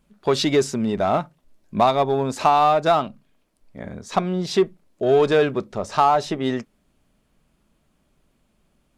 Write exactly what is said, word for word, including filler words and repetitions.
보시겠습니다. 마가복음 사 장 삼십오 절부터 사십일